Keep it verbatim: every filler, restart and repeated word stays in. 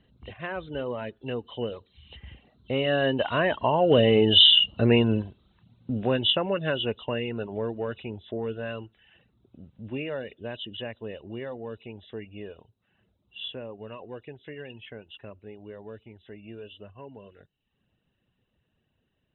have no like no clue. And I always, I mean, when someone has a claim and we're working for them, we are, that's exactly it. We are working for you. So we're not working for your insurance company. We are working for you as the homeowner.